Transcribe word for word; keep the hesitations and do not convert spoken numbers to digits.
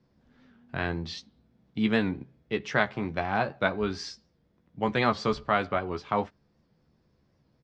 And even it tracking that, that was one thing I was so surprised by was how